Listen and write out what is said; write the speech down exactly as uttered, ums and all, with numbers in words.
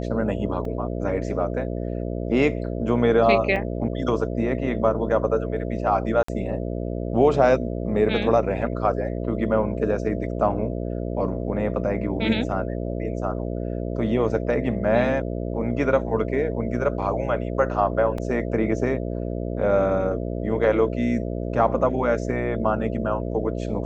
Direction में नहीं भागूंगा, जाहिर सी बात है। एक जो मेरा ठीक है। उम्मीद हो सकती है कि एक बार को क्या पता जो मेरे पीछे आदिवासी हैं वो शायद मेरे पे हम्म थोड़ा रहम खा जाए, क्योंकि मैं उनके जैसे ही दिखता हूँ और उन्हें पता है कि वो भी हम्म इंसान है, मैं भी इंसान हूँ। तो ये हो सकता है कि हम्म मैं उनकी तरफ मुड़ के उनकी तरफ भागूंगा नहीं, बट हाँ मैं उनसे एक तरीके से यूं कह लो कि क्या पता वो ऐसे माने कि मैं उनको कुछ